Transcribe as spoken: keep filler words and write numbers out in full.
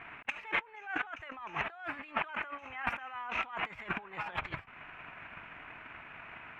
Se pune la toate, mamă. Toți din toată lumea asta la toate se pune, să știți.